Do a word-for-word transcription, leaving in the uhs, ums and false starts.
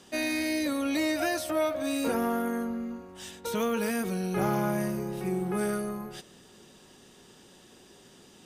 You leave this world beyond, so live a life you will.